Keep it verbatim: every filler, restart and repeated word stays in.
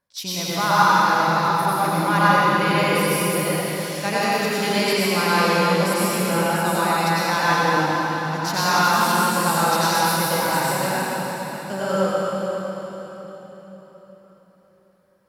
cineva care face mare durere, care totuși durește mai posibilă sau mai acceptabilă, acea fizică sau acea sufletească,